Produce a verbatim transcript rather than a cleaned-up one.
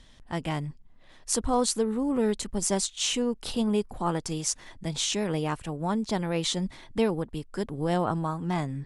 Again, suppose the ruler to possess true kingly qualities, then surely after one generation there would be goodwill among men.